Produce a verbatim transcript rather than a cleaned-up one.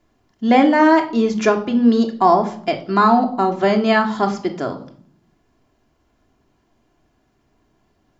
Lella is dropping me off at Mount Alvernia Hospital.